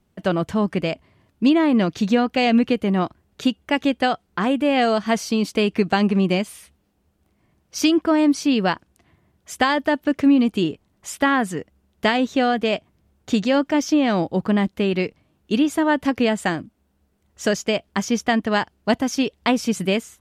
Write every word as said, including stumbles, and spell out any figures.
とのトークで未来の起業家へ向けてのきっかけとアイデアを発信していく番組です。進行 エムシー はスタートアップコミュニティスターズ代表で起業家支援を行っている入澤拓也さん、そしてアシスタントは私アイシスです。